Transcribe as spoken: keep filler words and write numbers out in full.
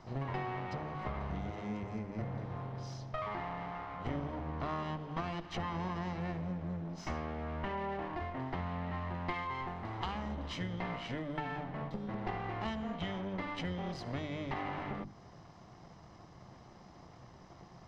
Friend of peace, you are my choice. I choose you, and you choose me.